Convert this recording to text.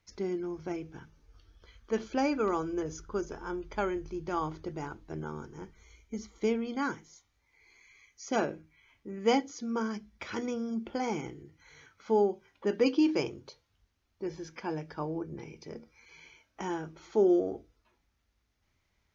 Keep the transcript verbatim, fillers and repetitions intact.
external vapor. The flavor on this, because I'm currently daft about banana, is very nice. So that's my cunning plan for the big event. This is color coordinated uh, for